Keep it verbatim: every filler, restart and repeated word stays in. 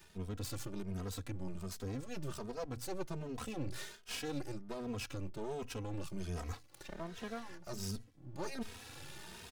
בבית הספר למנהל עסקים באוניברסיטה העברית, וחברה בצוות המומחים של אלדר משכנתאות. שלום לך מרים. שלום שלום. אז בואי